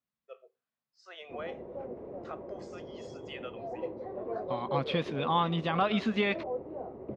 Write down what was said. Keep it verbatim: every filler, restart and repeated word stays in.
这部，是因为它不是异世界的东西。哦哦，确实哦，你讲到异世界。